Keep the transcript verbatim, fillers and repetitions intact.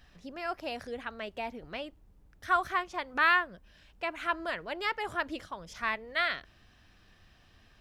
ที่ไม่โอเคคือทำไมแกถึงไม่เข้าข้างฉันบ้างแกทำเหมือนว่าเนี่ยเป็นความผิดของฉันน่ะ